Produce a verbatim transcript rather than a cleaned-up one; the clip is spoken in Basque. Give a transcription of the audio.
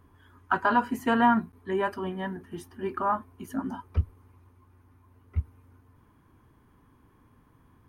Atal ofizialean lehiatu ginen eta historikoa izan da.